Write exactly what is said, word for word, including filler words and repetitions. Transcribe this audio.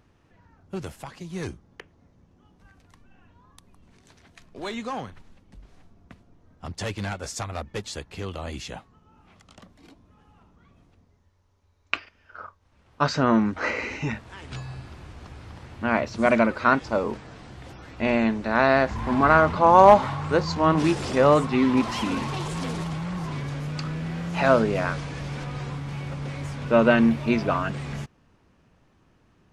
Who the fuck are you? Where you going? I'm taking out the son of a bitch that killed Aisha. Awesome. Alright, so we gotta go to Kanto. And uh, from what I recall, this one we killed Julie T. Hell yeah. So then, he's gone.